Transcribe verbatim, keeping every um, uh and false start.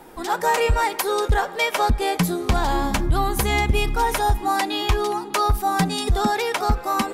Una carry my two, drop me for K two. Ah. Don't say because of money you won't go funny. Tori go come